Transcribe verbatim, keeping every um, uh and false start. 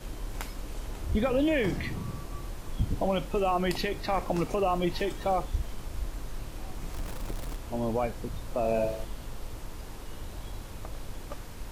You got the nuke? I'm gonna put that on me TikTok. I'm gonna put that on me TikTok. I'm gonna wait for uh